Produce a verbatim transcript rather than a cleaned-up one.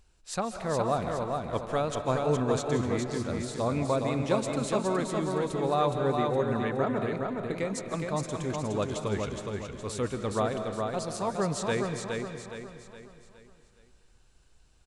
South Carolina, oppressed by onerous duties and stung by the injustice of a refusal to allow her the ordinary remedy against unconstitutional legislation, asserted the right as a sovereign state